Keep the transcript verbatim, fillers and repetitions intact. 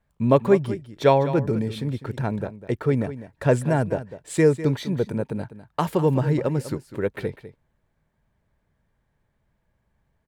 ꯃꯈꯣꯏꯒꯤ ꯆꯥꯎꯔꯕ ꯗꯣꯅꯦꯁꯟꯒꯤ ꯈꯨꯠꯊꯥꯡꯗ ꯑꯩꯈꯣꯏꯅ ꯈꯖꯅꯥꯗ ꯁꯦꯜ ꯇꯨꯡꯁꯤꯟꯕꯇ ꯅꯠꯇꯅ ꯑꯐꯕ ꯃꯍꯩ ꯑꯃꯁꯨ ꯄꯨꯔꯛꯈ꯭ꯔꯦ꯫